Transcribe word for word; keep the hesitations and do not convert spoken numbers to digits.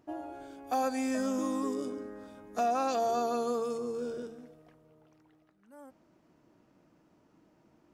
of you. Oh.